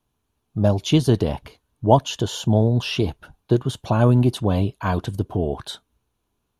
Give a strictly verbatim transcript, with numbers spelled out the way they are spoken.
Melchizedek watched a small ship that was plowing its way out of the port.